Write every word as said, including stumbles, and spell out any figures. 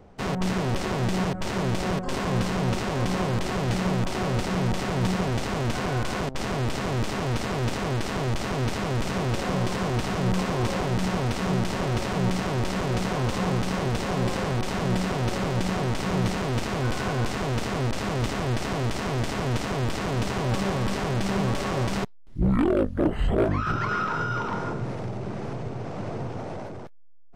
We are the sun.